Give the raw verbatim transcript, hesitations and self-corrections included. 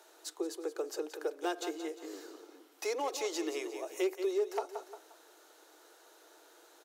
इसको इस पे कंसल्ट करना चाहिए। तीनों चीज नहीं हुआ। एक तो ये था